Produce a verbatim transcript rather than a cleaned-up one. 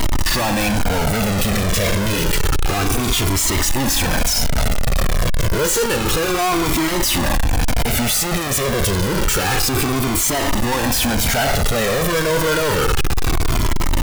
strumming or rhythm-keeping technique on each of the six instruments. Listen and play along with your instrument. If your C D is able to loop tracks, you can even set your instrument's track to play over and over and over.